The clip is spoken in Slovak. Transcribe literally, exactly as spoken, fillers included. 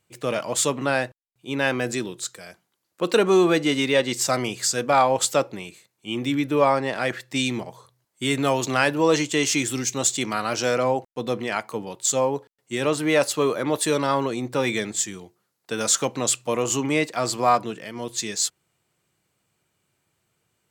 niektoré osobné, iné medziľudské. Potrebujú vedieť riadiť samých seba a ostatných, individuálne aj v tímoch. Jednou z najdôležitejších zručností manažérov, podobne ako vodcov, je rozvíjať svoju emocionálnu inteligenciu, teda schopnosť porozumieť a zvládnuť emócie.